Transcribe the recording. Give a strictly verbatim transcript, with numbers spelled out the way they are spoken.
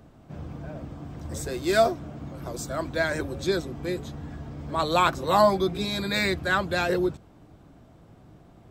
I said, yeah. I said, I'm down here with Jizzle, bitch. My locks long again and everything. I'm down here with